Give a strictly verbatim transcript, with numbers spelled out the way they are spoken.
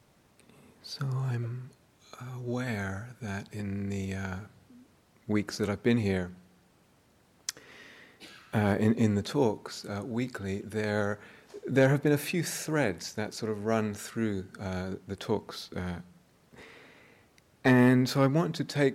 So I'm aware that in the uh, weeks that I've been here, uh, in in the talks uh, weekly, there there have been a few threads that sort of run through uh, the talks, uh, and so I want to take